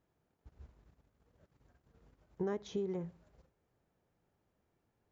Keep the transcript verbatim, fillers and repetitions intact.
на чиле